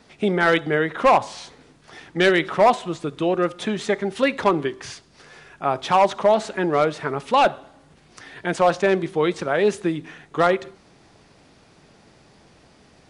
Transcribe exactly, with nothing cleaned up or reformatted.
He married Mary Cross. Mary Cross was the daughter of two Second Fleet convicts, uh, Charles Cross and Rose Hannah Flood. And so I stand before you today as the great